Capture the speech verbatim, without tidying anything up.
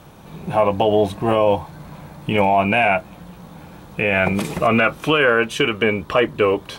how the bubbles grow, you know, on that. And on that flare, it should have been pipe doped.